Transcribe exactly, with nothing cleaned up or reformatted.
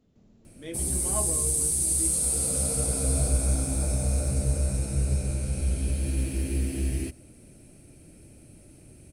Maybe tomorrow it will be.